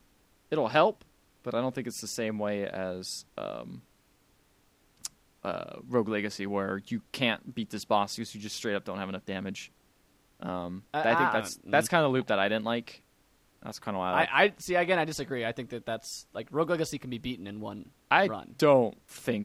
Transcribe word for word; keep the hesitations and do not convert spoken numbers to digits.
it'll help, but I don't think it's the same way as um, uh, Rogue Legacy, where you can't beat this boss because you just straight up don't have enough damage. Um, uh, I think that's that's kind of the loop that I didn't like. That's kind of why I, like. I, I see. Again, I disagree. I think that that's like Rogue Legacy can be beaten in one I run. I don't think